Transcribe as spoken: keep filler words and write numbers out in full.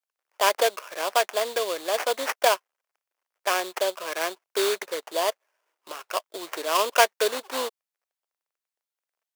ताच्या घरा फाटल्यान दवरला सो दिसता. तांच्या घरांत पेट घेतल्यार म्हाका उजरावन काडटली ती.